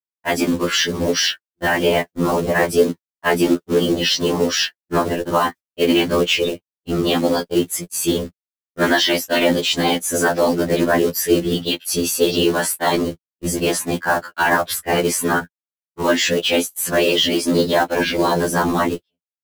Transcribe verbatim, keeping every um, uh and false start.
один бывший муж, далее номер один, один нынешний муж, номер два, и две дочери, им не было тридцать семь. Но наша история начинается задолго до революции в Египте и серии восстаний, известной как «Арабская весна». Большую часть своей жизни я прожила на Замалике.